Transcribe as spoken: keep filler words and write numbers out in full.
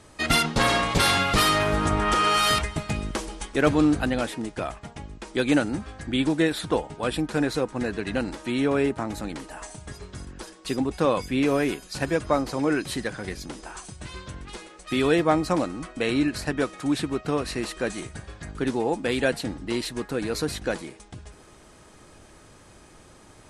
여러분 안녕하십니까? 여기는 미국의 수도 워싱턴에서 보내드리는 브이오에이 방송입니다. 지금부터 브이오에이 새벽 방송을 시작하겠습니다. 브이오에이 방송은 매일 새벽 두 시부터 세 시까지, 그리고 매일 아침 네 시부터 여섯 시까지